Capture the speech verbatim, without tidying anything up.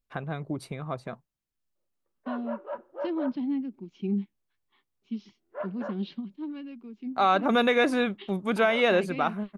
弹弹古琴好像。呃，甄嬛传那个古琴，其实我不想说他们的古琴不啊，他专业，们那个是不不专业的每个人是吧？